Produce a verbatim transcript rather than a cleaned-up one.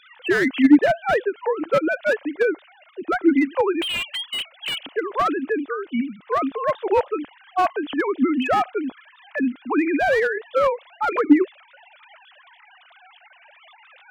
Jerry, cutie, that's nice. It's for the sun. That's nice because it's not going to be intelligent. You know, run and Denver. He runs for Russell Wilson. Offense, you know, with moonshots and, and winning in that area. So I'm with you.